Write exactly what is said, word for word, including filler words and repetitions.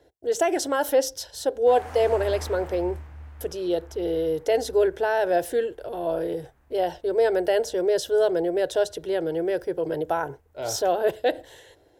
Hvis der ikke er så meget fest, så bruger damerne heller ikke så mange penge. Fordi at øh, dansegulvet plejer at være fyldt, og øh, ja, jo mere man danser, jo mere sveder man, jo mere tørstig bliver man, jo mere køber man i baren. Ja. Så, øh,